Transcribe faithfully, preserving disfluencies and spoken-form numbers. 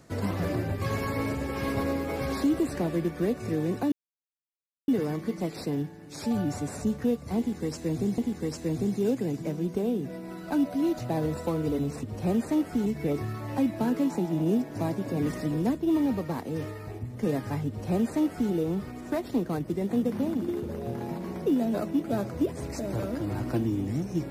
She discovered a breakthrough in underarm protection. She uses Secret antiperspirant and antiperspirant and deodorant every day. Ang pH balance formula ni Tensai Secret ay bagay sa unique body chemistry nating mga babae. Kaya kahit tensai feeling, fresh and confident ang dating. Wala na akong practice. Start ka nga kanina eh.